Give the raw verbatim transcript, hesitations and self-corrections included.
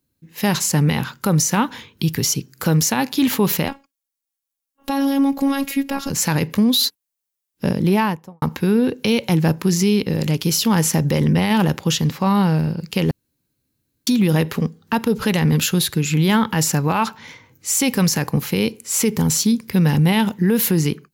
faire sa mère comme ça et que c'est comme ça qu'il faut faire. Pas vraiment convaincue par sa réponse, euh, Léa attend un peu et elle va poser euh, la question à sa belle-mère la prochaine fois euh, qu'elle qui lui répond à peu près la même chose que Julien, à savoir « c'est comme ça qu'on fait, c'est ainsi que ma mère le faisait ».